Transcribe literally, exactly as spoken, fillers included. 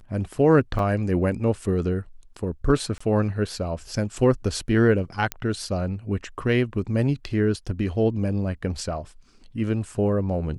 And for a time they went no further, for Persephone herself sent forth the spirit of Actor's son, which craved with many tears to behold men like himself, even for a moment.